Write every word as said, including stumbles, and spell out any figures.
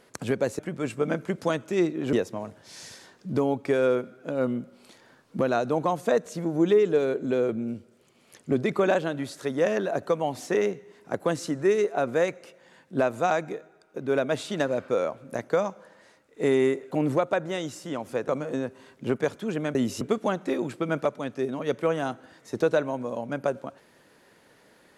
Je vais passer plus, je peux même plus pointer je, à ce moment-là. Donc, euh, euh, voilà. Donc, en fait, si vous voulez, le, le, le décollage industriel a commencé à coïncider avec la vague de la machine à vapeur, d'accord ? Et qu'on ne voit pas bien ici, en fait. Comme, euh, je perds tout, j'ai même ici. Je peux pointer ou je peux même pas pointer ? Non, il n'y a plus rien. C'est totalement mort, même pas de point.